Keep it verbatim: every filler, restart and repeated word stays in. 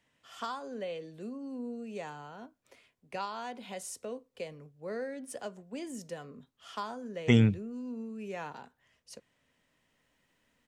Hallelujah. God has spoken words of wisdom. Hallelujah.